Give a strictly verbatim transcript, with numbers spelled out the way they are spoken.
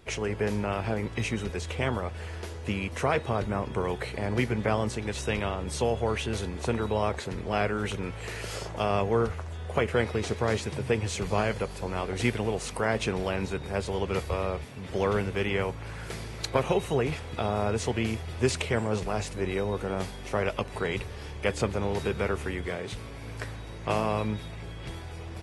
Actually been uh, having issues with this camera. The tripod mount broke, and we've been balancing this thing on sawhorses and cinder blocks and ladders, and uh, we're quite frankly surprised that the thing has survived up till now. There's even a little scratch in the lens that has a little bit of a blur in the video. But hopefully, uh, this will be this camera's last video. We're going to try to upgrade, get something a little bit better for you guys. Um,